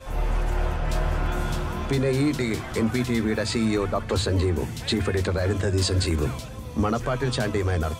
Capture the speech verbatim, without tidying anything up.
പിന്നെ ഈ deal N P T വിയുടെ CEO doctor സഞ്ജീവും chief editor Arundhati സഞ്ജീവും മണപ്പാട്ടിൽ ചാണ്ടിയുമായി നടത്തി.